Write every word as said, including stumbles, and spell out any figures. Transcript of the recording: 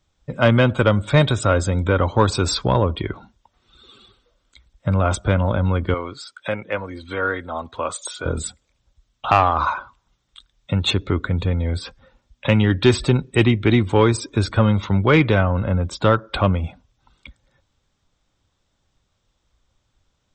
I meant that I'm fantasizing that a horse has swallowed you. And last panel, Emily goes, and Emily's very nonplussed, says, ah. And Chippu continues, and your distant itty-bitty voice is coming from way down in its dark tummy.